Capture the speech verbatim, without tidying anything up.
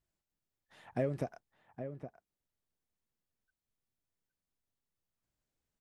ايوه انت ايوه انت